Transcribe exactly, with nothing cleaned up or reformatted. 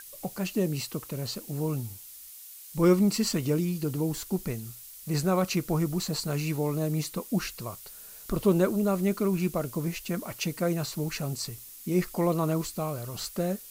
o každé místo, které se uvolní. Bojovníci se dělí do dvou skupin. Vyznavači pohybu se snaží volné místo uštvat, proto neúnavně krouží parkovištěm a čekají na svou šanci. Jejich kolona neustále roste